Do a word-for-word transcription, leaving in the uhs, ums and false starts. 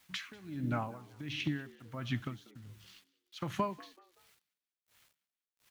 trillion dollars this year if the budget goes through. So, folks,